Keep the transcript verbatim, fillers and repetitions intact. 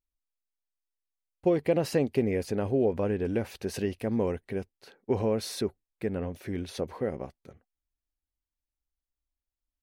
Pojkarna sänker ner sina hovar i det löftesrika mörkret och hör sucken när de fylls av sjövatten.